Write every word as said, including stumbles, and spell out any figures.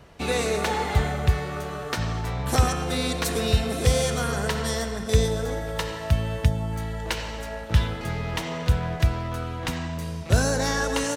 Caught between heaven and hell, but I will